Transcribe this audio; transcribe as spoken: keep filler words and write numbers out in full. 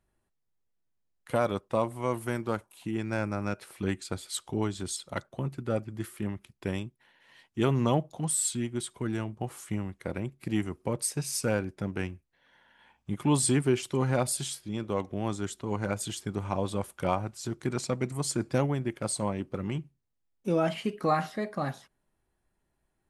Cara, eu tava vendo aqui, né, na Netflix essas coisas, a quantidade de filme que tem, e eu não consigo escolher um bom filme, cara. É incrível. Pode ser série também. Inclusive, eu estou reassistindo algumas, eu estou reassistindo House of Cards. Eu queria saber de você, tem alguma indicação aí pra mim? Eu acho que clássico é clássico.